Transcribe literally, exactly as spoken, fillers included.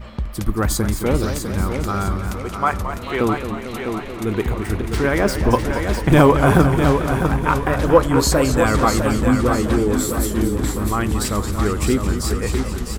to progress any further, you know, um, which might feel, feel a little bit contradictory, I guess, but, you know, um, you know um, what you were saying there about, you know, you write yours to remind yourself of your achievements,